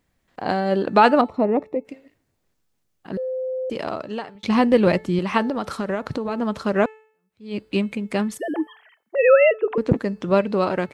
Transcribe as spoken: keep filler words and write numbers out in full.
آه بعد ما اتخرجت كده. اه لا، مش لحد دلوقتي، لحد ما اتخرجت، وبعد ما اتخرجت في يمكن كام سنة كتب كنت برضو اقرا